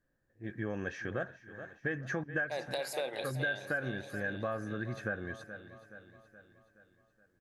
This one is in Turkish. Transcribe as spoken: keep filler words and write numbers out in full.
yoğunlaşıyorlar. Ve çok ders, evet, ders vermiyorsun. Çok ders vermiyorsun yani. Bazıları hiç vermiyorsun.